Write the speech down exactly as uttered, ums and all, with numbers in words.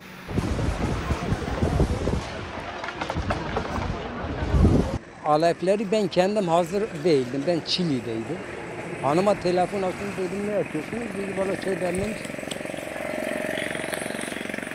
Aletleri ben kendim hazır değildim. Ben Çili'deydim. Hanıma telefon açtım, dedim ne yapıyorsunuz? Dedi bana şey denmemiş.